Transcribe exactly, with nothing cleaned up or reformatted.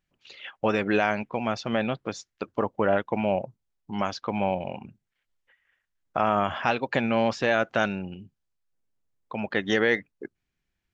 o de blanco más o menos, pues t- procurar como más como ah, algo que no sea tan como que lleve